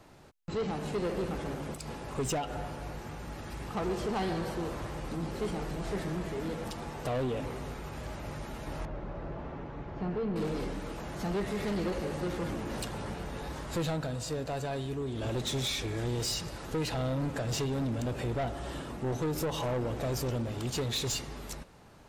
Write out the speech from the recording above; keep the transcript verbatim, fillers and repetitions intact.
最想去的地方是哪里？回家。考虑其他因素，你最想从事什么职业？导演。想对你，想对支持你的粉丝说什么？非常感谢大家一路以来的支持，也非常感谢有你们的陪伴。我会做好我该做的每一件事情。